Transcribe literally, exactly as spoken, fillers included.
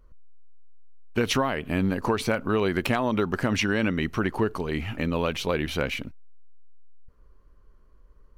That's right. And of course, that really, the calendar becomes your enemy pretty quickly in the legislative session.